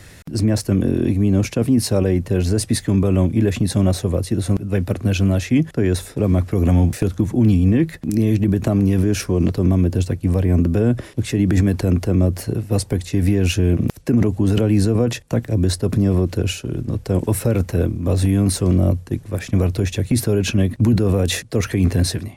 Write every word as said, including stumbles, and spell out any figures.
z miastem gminy Szczawnica, ale i też ze Spiską Belą i Leśnicą na Słowacji. To są dwaj partnerzy nasi. To jest w ramach programu środków unijnych. Jeśli by tam nie wyszło, no to mamy też taki wariant B. Chcielibyśmy ten temat w aspekcie wieży w tym roku zrealizować, tak aby stopniowo też no, tę ofertę bazującą na tych właśnie wartościach historycznych budować troszkę intensywniej.